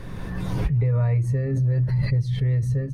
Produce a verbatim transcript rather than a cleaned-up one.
Devices with hysteresis